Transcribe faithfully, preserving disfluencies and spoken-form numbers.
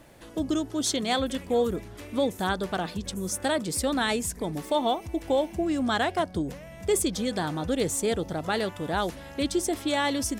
O grupo Chinelo de Couro, voltado para ritmos tradicionais como o forró, o coco e o maracatu. Decidida a amadurecer o trabalho autoral, Letícia Fialho se